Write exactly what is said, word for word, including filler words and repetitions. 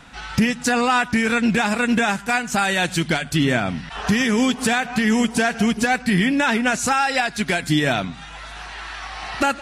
Dicela, direndah-rendahkan, saya juga diam. Dihujat, dihujat, hujat, dihina-hina, saya juga diam.